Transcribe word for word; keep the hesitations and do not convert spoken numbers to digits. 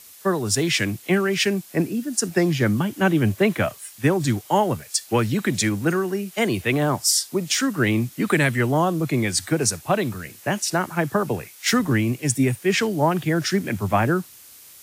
fertilization, aeration, and even some things you might not even think of. They'll do all of it, while you can do literally anything else. With TruGreen, you can have your lawn looking as good as a putting green. That's not hyperbole. TruGreen is the official lawn care treatment provider